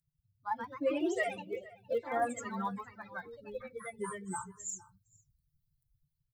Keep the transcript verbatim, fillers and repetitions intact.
But he claims that he did. His parents and notebook were actually didn't last.